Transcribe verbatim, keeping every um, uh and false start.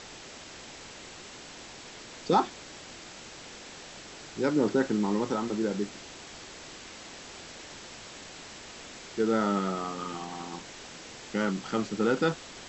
صح؟ يا ابني قلت لك المعلومات العامة دي لعبتي كده. كام؟ خمسة تلاتة.